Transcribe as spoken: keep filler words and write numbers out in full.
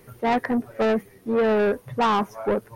second first year class was